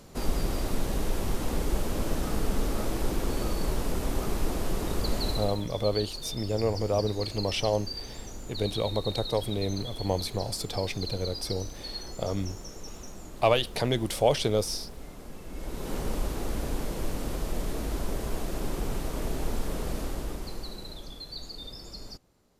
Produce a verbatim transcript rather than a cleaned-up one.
Ähm, aber wenn ich jetzt im Januar noch mal da bin, wollte ich noch mal schauen, eventuell auch mal Kontakt aufnehmen, einfach mal um sich mal auszutauschen mit der Redaktion. Ähm, aber ich kann mir gut vorstellen, dass